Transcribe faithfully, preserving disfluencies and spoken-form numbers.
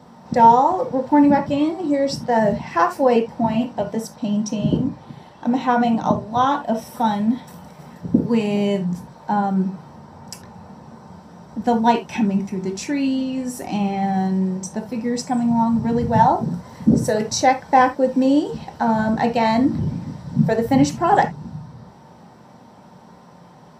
doll. We're pointing back in. Here's the halfway point of this painting. I'm having a lot of fun with um, the light coming through the trees and the figures coming along really well. So check back with me um, again for the finished product.